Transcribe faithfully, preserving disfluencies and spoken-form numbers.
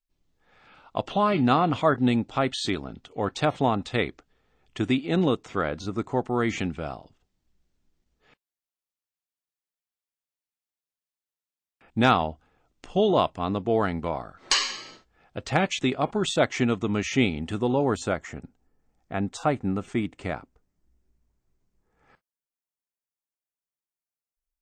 Apply non-hardening pipe sealant or Teflon tape to the inlet threads of the corporation valve. Now, pull up on the boring bar. Attach the upper section of the machine to the lower section and tighten the feed cap.